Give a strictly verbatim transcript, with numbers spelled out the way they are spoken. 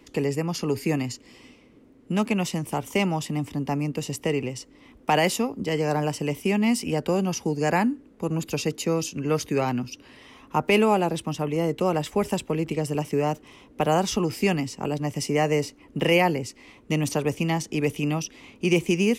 que les demos soluciones, no que nos enzarcemos en enfrentamientos estériles. Para eso ya llegarán las elecciones y a todos nos juzgarán por nuestros hechos los ciudadanos. Apelo a la responsabilidad de todas las fuerzas políticas de la ciudad para dar soluciones a las necesidades reales de nuestras vecinas y vecinos y decidir